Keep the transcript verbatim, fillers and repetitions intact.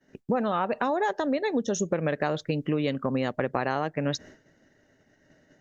Bueno, a ve ahora también hay muchos supermercados que incluyen comida preparada, que no es